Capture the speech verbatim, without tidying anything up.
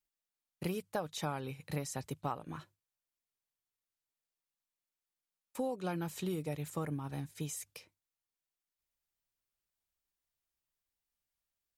Rita och Charlie reser till Palma. Fåglarna flyger i form av en fisk.